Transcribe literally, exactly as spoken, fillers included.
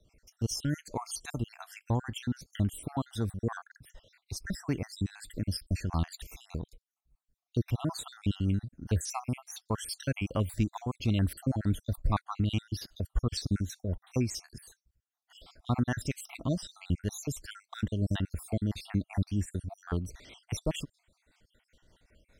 research or study of the origins and forms of words, especially as used in a specialized field. It can also mean the science or study of the origin and forms of proper names of persons or places. Onomastics can also mean the system underlying the formation and use of words, especially